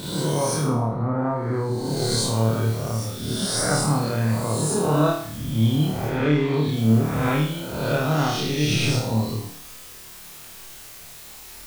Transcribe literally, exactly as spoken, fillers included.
Podle ní, jeho týmu, mají na návštěvě šest pamatuju.